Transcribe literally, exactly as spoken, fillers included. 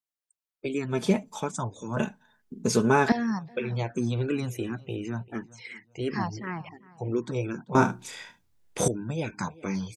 ไปเรียนมาแค่คอร์สสองคอร์สอะแต่ส่วนมากอ่ปาริญญาตรีมันก็เรียนสี่ห้าปีใช่ป่ะอ่ะทีนี้ผมค่ะใช่ค่ะผมรู้ตัวเองแล้วว่าผมไม่อยากกลับไป